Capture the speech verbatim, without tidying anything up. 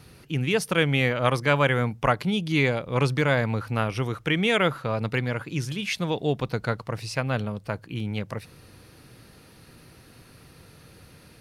инвесторами, разговариваем про книги, разбираем их на живых примерах, на примерах из личного опыта, как профессионального, так и непрофессионального.